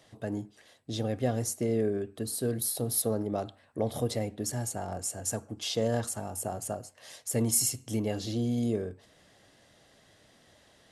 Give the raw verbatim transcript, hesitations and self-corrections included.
compagnie. J'aimerais bien rester euh, tout seul sans son animal. L'entretien et tout ça, ça, ça, ça coûte cher, ça, ça, ça, ça nécessite de l'énergie. euh,